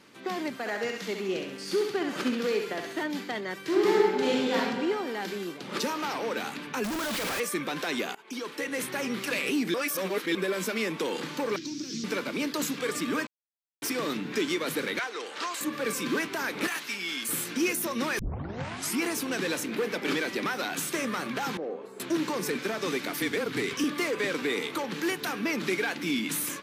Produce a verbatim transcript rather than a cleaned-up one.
Tarde para verse bien. Super Silueta Santa Natura me cambió la vida. Llama ahora al número que aparece en pantalla y obtén esta increíble oferta de lanzamiento. Por la compra de un tratamiento Super Silueta, te llevas de regalo dos Super Silueta gratis. Y eso no es... Si eres una de las cincuenta primeras llamadas, te mandamos un concentrado de café verde y té verde completamente gratis.